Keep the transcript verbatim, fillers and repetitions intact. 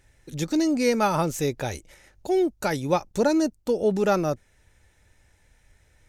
熟年ゲーマー反省会。今回はプラネットオブラナ